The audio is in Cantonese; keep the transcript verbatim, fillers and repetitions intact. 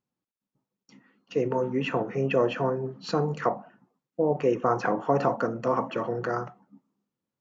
期望與重慶在創新及科技範疇開拓更多合作空間